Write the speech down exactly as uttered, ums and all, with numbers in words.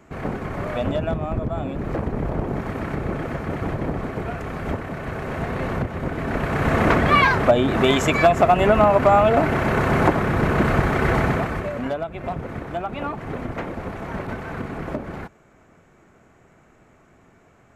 Ganyan lang mga kabangin. Basic lang sa kanila mga kabangin. Ang lalaki pa. Lalaki no?